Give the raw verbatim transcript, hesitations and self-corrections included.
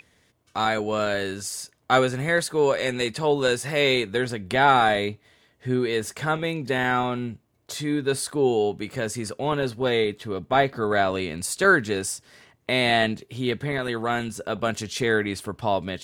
I was I was in hair school, and they told us, hey, there's a guy who is coming down to the school because he's on his way to a biker rally in Sturgis, and he apparently runs a bunch of charities for Paul Mitchell.